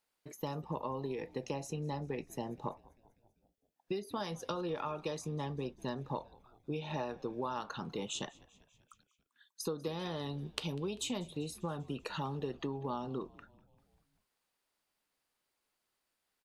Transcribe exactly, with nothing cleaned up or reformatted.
example earlier, the guessing number example. This one is earlier our guessing number example. We have the while condition. So then, can we change this one become the do while loop?